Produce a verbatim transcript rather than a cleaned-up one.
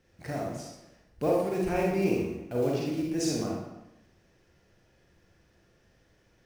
comes. But for the time being, I want you to keep this in mind.